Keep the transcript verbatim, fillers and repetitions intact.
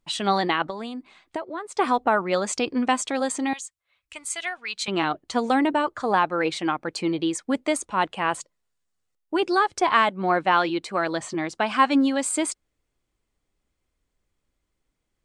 professional in Abilene that wants to help our real estate investor listeners, consider reaching out to learn about collaboration opportunities with this podcast. We'd love to add more value to our listeners by having you assist